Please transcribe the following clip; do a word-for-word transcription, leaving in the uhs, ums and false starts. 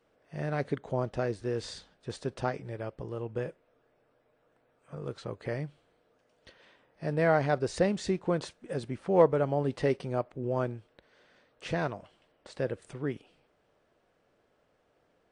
And I could quantize this just to tighten it up a little bit. It looks okay. And there I have the same sequence as before, but I'm only taking up one channel instead of three.